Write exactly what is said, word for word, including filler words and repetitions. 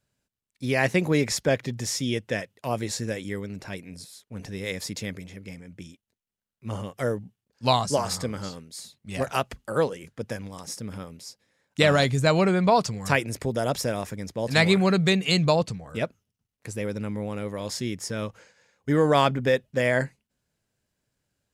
Yeah, I think we expected to see it that obviously that year when the Titans went to the A F C Championship game and beat Mahomes or lost lost to Mahomes. To Mahomes. Yeah. We're up early, but then lost to Mahomes. Yeah, um, right, because that would have been Baltimore. Titans pulled that upset off against Baltimore. And that game would have been in Baltimore. Yep, because they were the number one overall seed. So we were robbed a bit there.